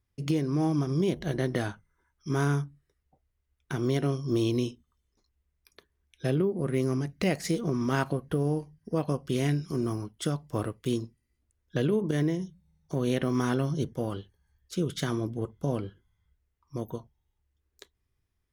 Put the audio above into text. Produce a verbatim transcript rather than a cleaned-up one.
gin mo mamit adada ma amito mini. Lalu oringo matek ci omako too woko pien onongo cok poto piny. Lalu bene oito malo i pol ci ocamo but pol mogo.